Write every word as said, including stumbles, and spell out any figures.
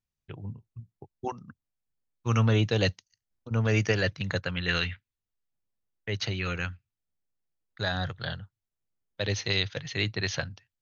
Un, un, un numerito de la, un numerito de la tinca también le doy. Fecha y hora. Claro, claro. Parece, parecería interesante.